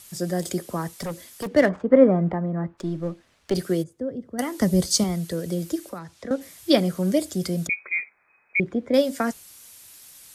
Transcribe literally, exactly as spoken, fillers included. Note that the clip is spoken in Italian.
dal T quattro, che però si presenta meno attivo. Per questo il quaranta per cento del T quattro viene convertito in T tre, infatti